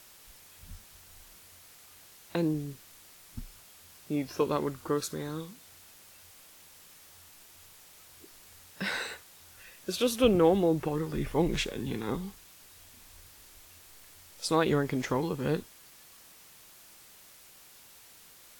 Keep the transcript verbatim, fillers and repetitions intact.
And you thought that would gross me out? It's just a normal bodily function, you know? It's not like you're in control of it.